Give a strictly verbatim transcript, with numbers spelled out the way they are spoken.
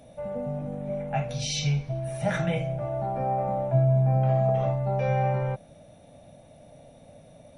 À guichet fermé.